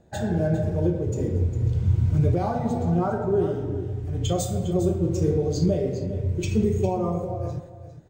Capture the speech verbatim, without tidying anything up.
Then to the liquid table. When the values do not agree, an adjustment to the liquid table is made, which can be thought of as